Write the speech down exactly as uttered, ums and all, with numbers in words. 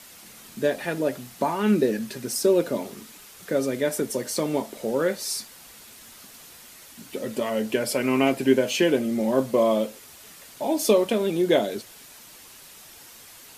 that had like bonded to the silicone, because I guess it's like somewhat porous. I guess I know not to do that shit anymore, but also telling you guys,